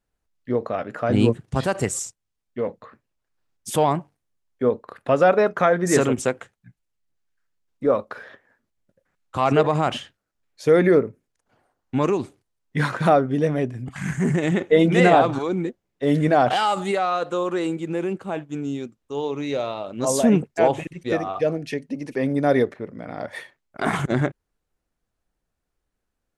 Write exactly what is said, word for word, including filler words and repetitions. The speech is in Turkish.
Yok abi, kalbi Neyi? olmuş. Patates, Yok. soğan, Yok. Pazarda hep kalbi diye sor. sarımsak, Yok. Sö- karnabahar, Söylüyorum. marul. Yok abi, bilemedin. Ne Enginar. ya bu ne? Ay Enginar. abi ya, doğru, enginlerin kalbini yiyorduk. Doğru ya. Nasıl Vallahi unut? enginar Of dedik dedik, ya. canım çekti, gidip enginar yapıyorum ben abi.